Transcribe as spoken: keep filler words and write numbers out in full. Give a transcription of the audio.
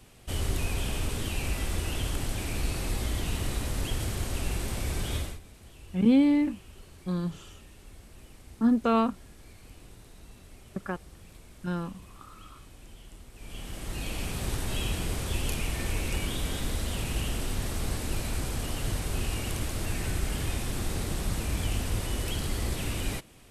ええー、うん。本当よかった。うん。